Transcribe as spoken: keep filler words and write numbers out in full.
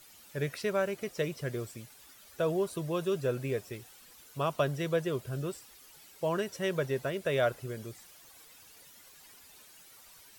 रिक्शे वारे खे चई छॾियोसीं त उहो सुबुह जो जल्दी अचे। मां पंजे बजे उठंदुसि, पौणे छहें बजे ताईं तयार थी वेंदुसि।